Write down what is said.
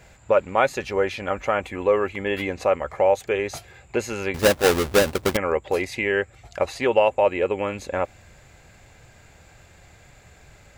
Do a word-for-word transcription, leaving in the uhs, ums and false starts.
But in my situation, I'm trying to lower humidity inside my crawl space. This is an example of a vent that we're going to replace here. I've sealed off all the other ones, and I've